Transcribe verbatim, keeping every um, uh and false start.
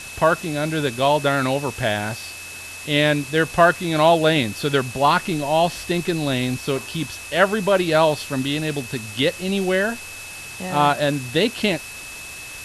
parking under the Goldarn overpass, and they're parking in all lanes. So they're blocking all stinking lanes, so it keeps everybody else from being able to get anywhere. Yeah. Uh, and they can't